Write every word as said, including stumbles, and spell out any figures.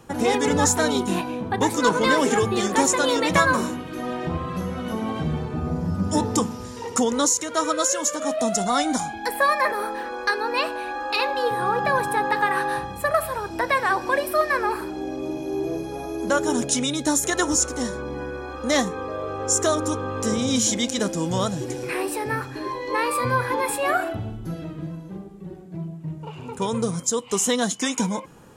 テーブルの下にいて僕の骨を拾って床下に埋めたんだ。おっと、こんなしけた話をしたかったんじゃないんだ。そうなの。あのね、エンビーが追い倒しちゃったから、そろそろダダが怒りそうなの。だから君に助けてほしくて。ねえ、スカウトっていい響きだと思わないか。内緒の内緒のお話よ。今度はちょっと背が低いかも。